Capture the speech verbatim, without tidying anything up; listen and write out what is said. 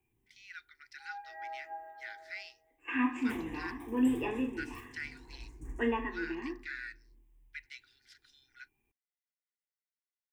ที่เรากำลังจะเล่าต่อไปเนี่ยอยากให้하트가 문이 열립니다. 올라갑니다.